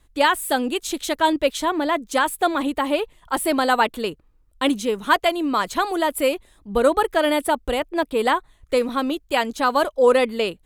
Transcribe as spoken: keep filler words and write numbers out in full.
त्या संगीत शिक्षकांपेक्षा मला जास्त माहीत आहे असे मला वाटले आणि जेव्हा त्यांनी माझ्या मुलाचे बरोबर करण्याचा प्रयत्न केला तेव्हा मी त्यांच्यावर ओरडले.